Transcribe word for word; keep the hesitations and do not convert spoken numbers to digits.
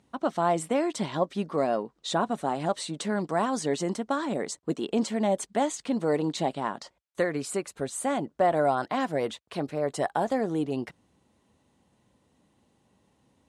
Shopify is there to help you grow. Shopify helps you turn browsers into buyers with the internet's best converting checkout. thirty-six percent better on average compared to other leading